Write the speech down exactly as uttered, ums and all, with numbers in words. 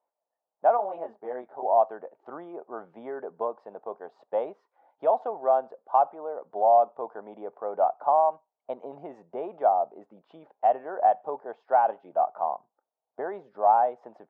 Not only has Barry co-authored three revered books in the poker space, he also runs popular blog poker media pro dot com, and in his day job is the chief editor at poker strategy dot com. Barry's dry sense of